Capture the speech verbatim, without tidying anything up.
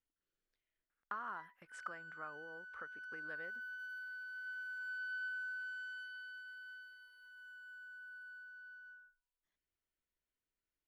"Ah!" exclaimed Raoul, perfectly livid.